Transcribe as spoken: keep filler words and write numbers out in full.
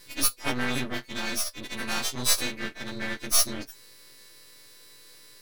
It is primarily recognized in international standard and American standard.